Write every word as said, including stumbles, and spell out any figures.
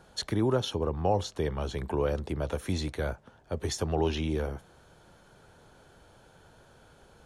Escriure sobre molts temes, incloent-hi metafísica, epistemologia,